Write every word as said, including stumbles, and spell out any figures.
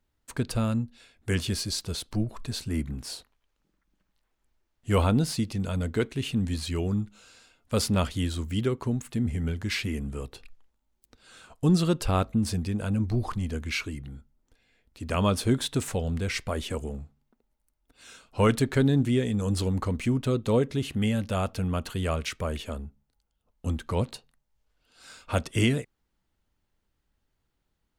aufgetan, welches ist das Buch des Lebens. Johannes sieht in einer göttlichen Vision, was nach Jesu Wiederkunft im Himmel geschehen wird. Unsere Taten sind in einem Buch niedergeschrieben, die damals höchste Form der Speicherung. Heute können wir in unserem Computer deutlich mehr Datenmaterial speichern. Und Gott? Hat er